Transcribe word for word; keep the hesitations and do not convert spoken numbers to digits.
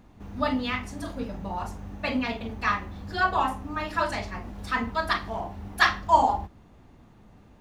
วันนี้ฉันจะคุยกับบอสเป็นไงเป็นกันคือบอสไม่เข้าใจฉันฉันก็จัดออกจัดออก